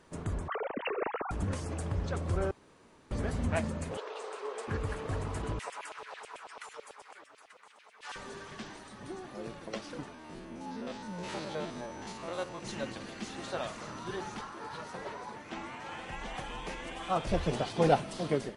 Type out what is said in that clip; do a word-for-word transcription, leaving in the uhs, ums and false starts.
じゃあこれですね。はい。体こっちになっちゃう。そしたらずれず。あ、来た来た来た。これだ。オッケーオッケー。